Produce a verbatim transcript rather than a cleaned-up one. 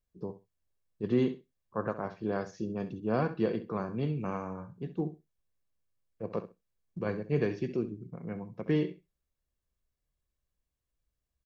Tuh. Jadi produk afiliasinya dia, dia iklanin, nah itu dapat banyaknya dari situ juga memang. Tapi